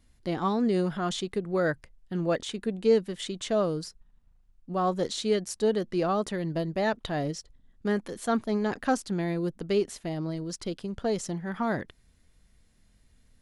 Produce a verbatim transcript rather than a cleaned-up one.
They all knew how she could work and what she could give if she chose, while that she had stood at the altar and been baptized meant that something not customary with the Bates family was taking place in her heart.